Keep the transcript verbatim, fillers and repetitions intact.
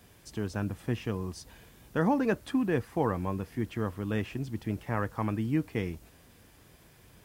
ministers and officials. They're holding a two-day forum on the future of relations between CARICOM and the U K.